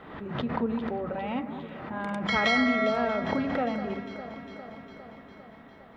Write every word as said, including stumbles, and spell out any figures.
குழி போடுறேன். கரண்டியில் குழிக்கரண்டி